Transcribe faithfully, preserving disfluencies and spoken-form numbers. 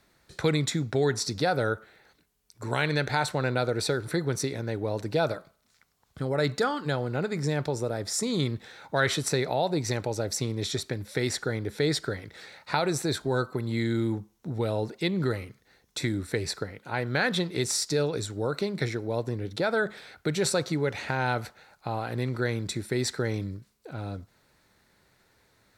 putting two boards together, grinding them past one another at a certain frequency, and they weld together. And what I don't know, and none of the examples that I've seen, or I should say all the examples I've seen, has just been face grain to face grain. How does this work when you weld in grain to face grain? I imagine it still is working because you're welding it together, but just like you would have uh, an in grain to face grain uh,